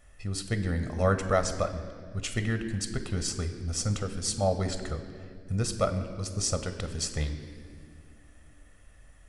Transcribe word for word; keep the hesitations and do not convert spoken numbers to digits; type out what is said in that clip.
He was fingering a large brass button, which figured conspicuously in the center of his small waistcoat, and this button was the subject of his theme.